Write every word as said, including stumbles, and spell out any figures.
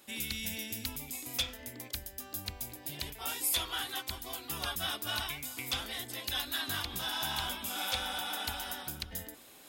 Nilipoisoma na kugundua baba ametengana na mama.